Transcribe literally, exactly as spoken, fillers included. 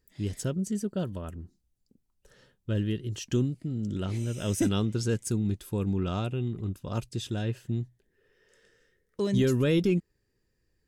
Jetzt haben Sie sogar warm. Weil wir in stundenlanger Auseinandersetzung mit Formularen und Warteschleifen. Und You're waiting.